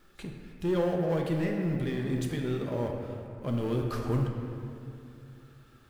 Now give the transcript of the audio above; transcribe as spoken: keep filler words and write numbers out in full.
Okay. Det år, hvor originalen blev indspillet og, og nåede kun